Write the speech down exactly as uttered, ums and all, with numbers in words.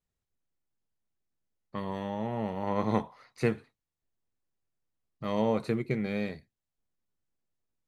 어, 어, 재, 어, 재밌겠네.